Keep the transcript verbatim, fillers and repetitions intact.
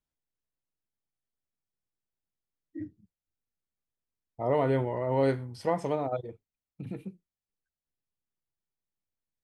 حرام عليهم، هو بصراحة صعبان عليا.